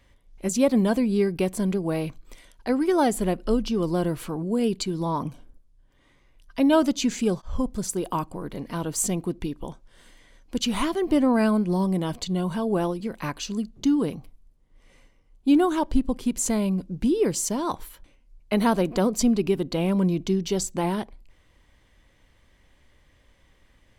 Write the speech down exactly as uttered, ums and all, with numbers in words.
As yet another year gets underway, I realize that I've owed you a letter for way too long. I know that you feel hopelessly awkward and out of sync with people, but you haven't been around long enough to know how well you're actually doing. You know how people keep saying, be yourself, and how they don't seem to give a damn when you do just that?